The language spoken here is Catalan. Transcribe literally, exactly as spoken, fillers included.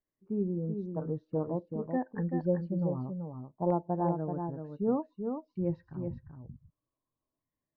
tiri instal·lació elèctrica en vigència anual, de la parada o atracció, si escau.